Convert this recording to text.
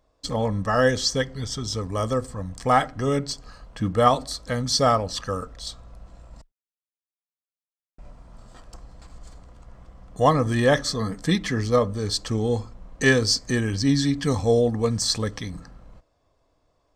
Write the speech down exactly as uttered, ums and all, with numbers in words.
on various thicknesses of leather from flat goods to belts and saddle skirts. One of the excellent features of this tool is it is easy to hold when slicking.